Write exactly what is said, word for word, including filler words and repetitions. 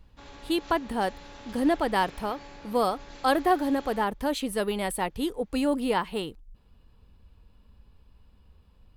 ही पद्धत घन पदार्थ व अर्धघन पदार्थ शिजविण्यासाठी उपयोगी आहे.